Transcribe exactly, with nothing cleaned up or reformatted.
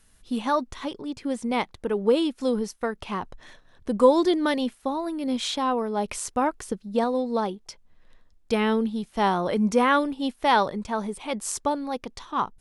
He held tightly to his net, but away flew his fur cap, the golden money falling in a shower like sparks of yellow light. Down he fell, and down he fell, until his head spun like a top,